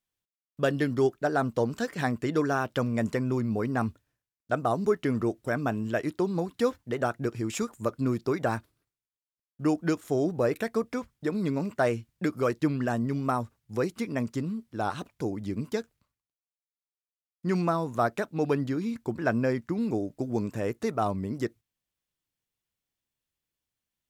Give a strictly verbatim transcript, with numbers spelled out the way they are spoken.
Bệnh đường ruột đã làm tổn thất hàng tỷ đô la trong ngành chăn nuôi mỗi năm. Đảm bảo môi trường ruột khỏe mạnh là yếu tố mấu chốt để đạt được hiệu suất vật nuôi tối đa. Ruột được phủ bởi các cấu trúc giống như ngón tay, được gọi chung là nhung mao, với chức năng chính là hấp thụ dưỡng chất. Nhung mao và các mô bên dưới cũng là nơi trú ngụ của quần thể tế bào miễn dịch.